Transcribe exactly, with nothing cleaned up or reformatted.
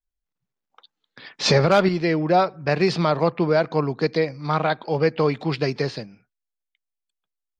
Zebrabide hura berriz margotu beharko lukete marrak hobeto ikus daitezen.